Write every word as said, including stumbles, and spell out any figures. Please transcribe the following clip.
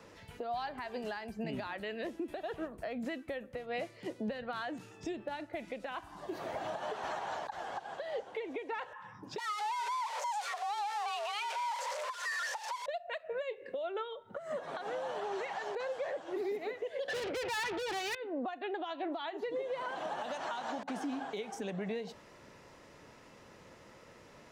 So all having lunch in the hmm. garden and exit करते हुए दरवाजा खटखटा खटखटा खोलो अभी अंदर कर खटखटा क्यों रही है, बटन दबाकर बाहर चली जा। अगर आपको किसी एक सेलिब्रिटी